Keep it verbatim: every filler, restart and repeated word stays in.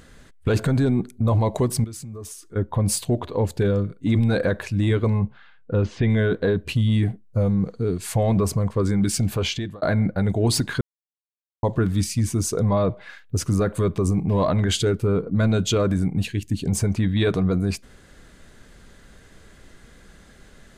Vielleicht könnt ihr noch mal kurz ein bisschen das äh, Konstrukt auf der Ebene erklären, äh, Single L P ähm, äh, Fonds, dass man quasi ein bisschen versteht. Ein, eine große Kritik Corporate V Cs ist immer, dass gesagt wird, da sind nur angestellte Manager, die sind nicht richtig incentiviert und wenn sich